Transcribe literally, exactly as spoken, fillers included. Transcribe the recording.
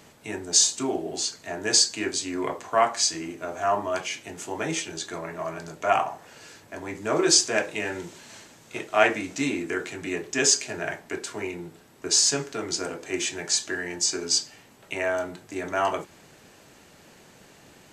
in the stools, and this gives you a proxy of how much inflammation is going on in the bowel. And we've noticed that in, in I B D there can be a disconnect between the symptoms that a patient experiences and the amount of